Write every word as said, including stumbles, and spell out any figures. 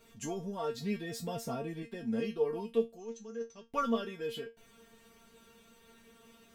જો હું આજની રેસમાં સારી રીતે નહીં દોડું તો કોચ મને થપ્પડ મારી દેશે.